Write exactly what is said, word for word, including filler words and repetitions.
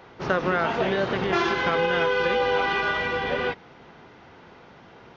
আপনার আশুলিয়া থেকে একটু সামনে আসলে